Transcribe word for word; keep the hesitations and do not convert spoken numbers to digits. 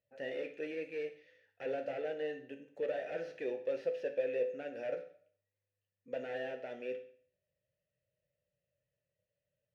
ہے۔ ایک تو یہ کہ اللہ تعالیٰ نے کرۂ ارض کے اوپر سب سے پہلے اپنا گھر بنایا، تعمیر